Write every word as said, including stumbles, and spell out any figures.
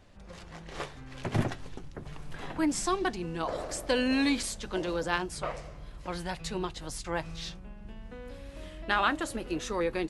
When somebody knocks, the least you can do is answer. Or is that too much of a stretch? Now, I'm just making sure you're going to